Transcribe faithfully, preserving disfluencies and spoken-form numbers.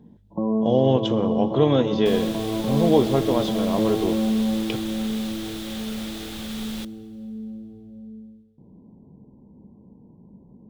어 좋아요. 어 그러면 이제 방송국에서 활동하시면 아무래도